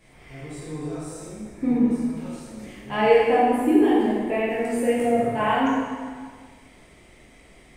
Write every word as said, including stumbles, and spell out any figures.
Você usa assim, hum. você usa assim. Aí eu estava ensinando, gente, porque ainda não sei montar.